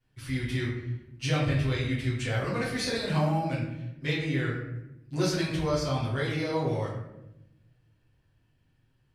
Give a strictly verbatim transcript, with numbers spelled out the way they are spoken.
for you to jump into a YouTube chat room. But if you're sitting at home and maybe you're listening to us on the radio or